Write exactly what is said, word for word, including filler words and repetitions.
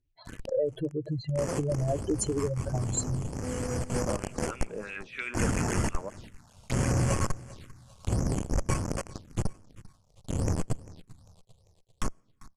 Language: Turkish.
e, toplu taşıma kullanarak geçebilirim karşısına. Ee, şöyle yapayım o zaman.